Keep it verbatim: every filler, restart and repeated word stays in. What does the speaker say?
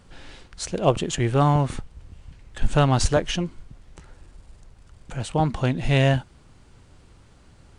Select object to revolve, confirm my selection, press one point here,